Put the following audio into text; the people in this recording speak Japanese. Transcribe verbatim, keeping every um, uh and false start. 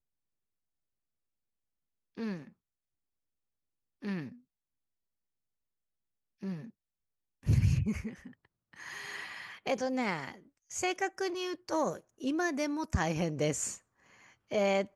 うん、うん、うん。えっとね、正確に言うと、今でも大変です。えーっ